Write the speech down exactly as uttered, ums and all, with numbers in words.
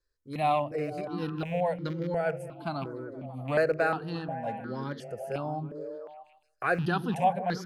You know, he, the more the more I've kind of read about him and like watched the film, I've definitely talked myself